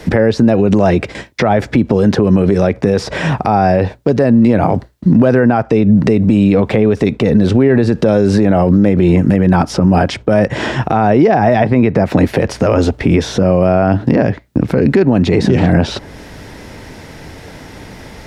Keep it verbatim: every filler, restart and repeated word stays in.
comparison that would like drive people into a movie like this. Uh, but then, you know, whether or not they'd, they'd be okay with it getting as weird as it does, you know, maybe, maybe not so much. But uh, yeah, I, I think it definitely fits though as a piece. So uh, yeah, good one, Jason yeah. Harris.